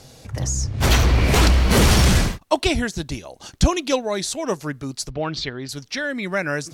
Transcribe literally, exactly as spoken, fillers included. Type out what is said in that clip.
this. Okay, here's the deal. Tony Gilroy sort of reboots the Bourne series with Jeremy Renner as